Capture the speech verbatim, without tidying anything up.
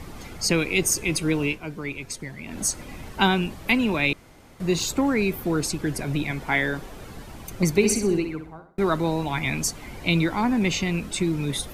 So it's it's really a great experience. Um, anyway, the story for Secrets of the Empire is basically that you're part of the Rebel Alliance and you're on a mission to Mustafar.